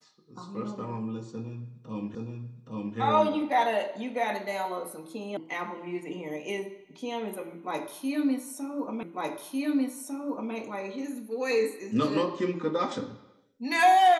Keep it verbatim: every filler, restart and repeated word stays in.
It's the first time I'm listening. Um, um, oh, you gotta, you gotta download some Kim Apple Music hearing. Is Kim is a, like Kim is so amazing. Like Kim is so amazing. Like his voice is. No, just, no Kim Kardashian. No,